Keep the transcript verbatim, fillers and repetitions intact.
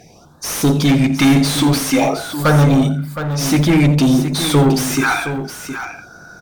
Sécurité sociale. Famille, sécurité sociale.